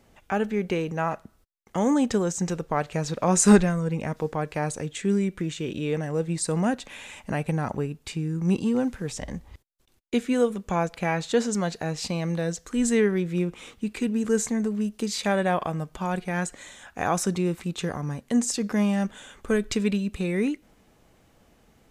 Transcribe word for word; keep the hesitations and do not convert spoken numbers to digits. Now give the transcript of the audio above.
out of your day, not only to listen to the podcast, but also downloading Apple Podcasts. I truly appreciate you and I love you so much, and I cannot wait to meet you in person. If you love the podcast just as much as Sham does, please leave a review. You could be listener of the week, get shouted out on the podcast. I also do a feature on my Instagram, Productivity Perry.